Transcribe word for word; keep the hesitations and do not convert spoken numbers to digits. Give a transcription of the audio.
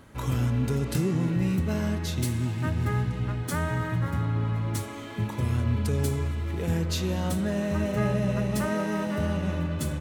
Quando tu mi baci, quanto piace a me.